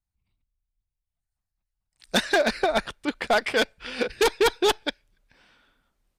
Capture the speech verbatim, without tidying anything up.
Ach du Kacke!